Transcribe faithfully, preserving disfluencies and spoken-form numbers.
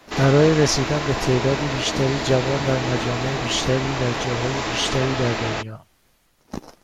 برای رسیدن به تعداد بیشتری جوان در مجامع بیشتری در جاهای بیشتری در دنیا